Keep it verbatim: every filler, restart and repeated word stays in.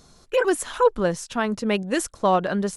It was hopeless trying to make this Claude understand.